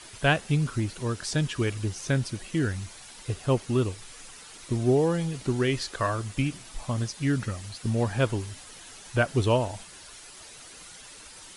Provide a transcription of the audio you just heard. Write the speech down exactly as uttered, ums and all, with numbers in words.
That increased or accentuated his sense of hearing. It helped little. The roaring of the race car beat upon his eardrums the more heavily. That was all.